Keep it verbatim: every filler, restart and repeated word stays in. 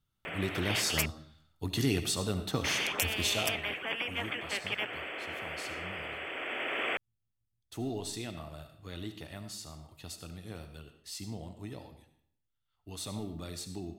och lite ledsen och greps av den törst efter kärlek och djupa smärta som fanns i romanen. Två år senare var jag lika ensam och kastade mig över Simon och jag. Åsa Mobergs bok